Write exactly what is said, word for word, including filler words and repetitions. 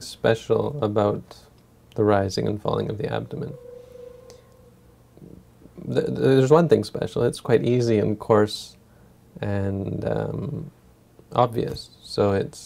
special about the rising and falling of the abdomen. There's one thing special. It's quite easy and coarse and um, obvious. So it's